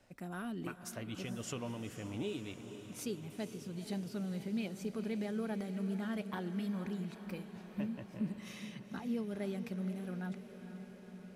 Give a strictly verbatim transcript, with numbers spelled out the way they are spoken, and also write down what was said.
ai cavalli. Ma stai dicendo solo nomi femminili? Sì, in effetti sto dicendo solo nomi femminili. Si potrebbe allora da nominare almeno Rilke. Ma io vorrei anche nominare un altro